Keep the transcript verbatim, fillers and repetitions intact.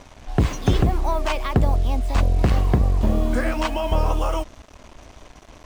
Leave him on red, I don't answer. Hey, little mama, I let him.